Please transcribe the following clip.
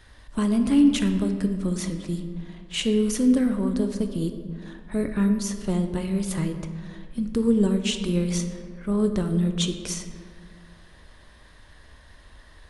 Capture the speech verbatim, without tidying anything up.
Valentine trembled convulsively. She loosened her hold of the gate. Her arms fell by her side, and two large tears rolled down her cheeks.